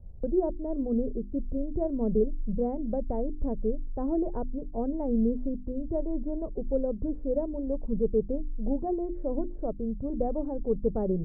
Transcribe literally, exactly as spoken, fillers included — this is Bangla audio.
যদি আপনার মনে একটি প্রিন্টার মডেল, ব্র্যান্ড বা টাইপ থাকে, তাহলে আপনি অনলাইনে সেই প্রিন্টারের জন্য উপলব্ধ সেরা মূল্য খুঁজে পেতে গুগলের সহজ শপিং টুল ব্যবহার করতে পারেন।